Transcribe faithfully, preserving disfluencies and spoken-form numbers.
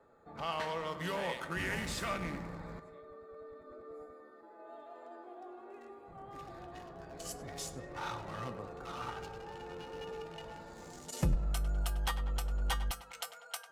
Power of your creation! Is this the power of a god?